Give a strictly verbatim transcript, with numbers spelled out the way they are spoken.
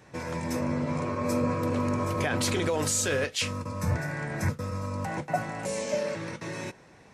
Okay, I'm just going to go on search.